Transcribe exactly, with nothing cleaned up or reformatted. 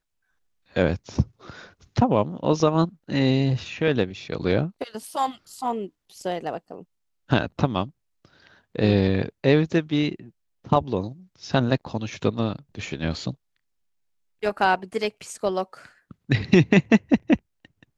Evet. Tamam. O zaman eee, şöyle bir şey oluyor. Şöyle son son söyle bakalım. Ha, tamam. Hı. Eee, evde bir tablonun seninle konuştuğunu düşünüyorsun. Yok abi direkt psikolog.